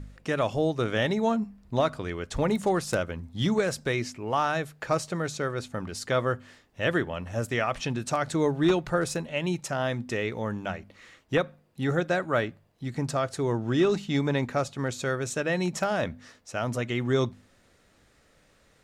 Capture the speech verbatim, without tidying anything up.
get a hold of anyone? Luckily, with twenty-four seven U S-based live customer service from Discover, everyone has the option to talk to a real person anytime, day or night. Yep, you heard that right. You can talk to a real human in customer service at any time. Sounds like a real